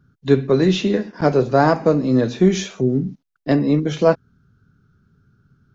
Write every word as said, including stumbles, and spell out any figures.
De polysje hat it wapen yn it hús fûn en yn beslach.